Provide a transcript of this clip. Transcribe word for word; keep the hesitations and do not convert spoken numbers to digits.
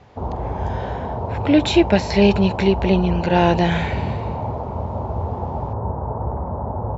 включи последний клип ленинграда